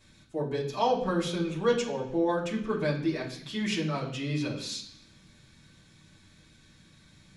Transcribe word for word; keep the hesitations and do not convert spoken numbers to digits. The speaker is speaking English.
forbids all persons, rich or poor, to prevent the execution of Jesus.